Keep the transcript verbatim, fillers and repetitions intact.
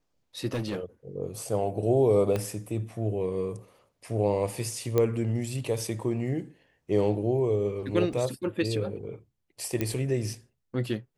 C'est-à-dire? Euh, c'est en gros, euh, bah, c'était pour, euh, pour un festival de musique assez connu. Et en gros, euh, C'est quoi, mon le- taf, c'est quoi le c'était festival? euh, c'était les Solidays. Ok.